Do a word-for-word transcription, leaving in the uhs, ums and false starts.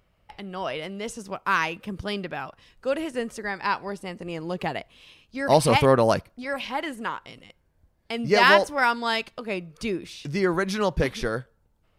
annoyed, and this is what I complained about. Go to his Instagram at Worst Anthony and look at it. Your also head, throw it a like. Your head is not in it, and yeah, that's well, where I'm like, okay, douche. The original picture